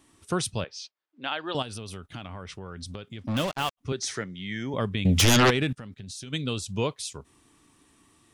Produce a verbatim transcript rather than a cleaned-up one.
first place. Now, I realize those are kind of harsh words, but if no outputs from you are being generated from consuming those books or